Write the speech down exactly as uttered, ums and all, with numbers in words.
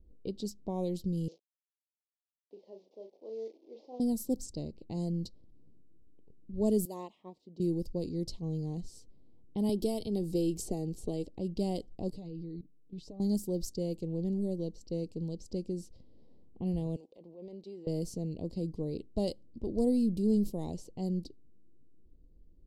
it just bothers me because it's like, well, you're, you're selling us lipstick, and what does that have to do with what you're telling us? And I get in a vague sense, like, I get, okay, you're you're selling us lipstick, and women wear lipstick, and lipstick is, I don't know, and, and women do this, and okay, great. But, but what are you doing for us? And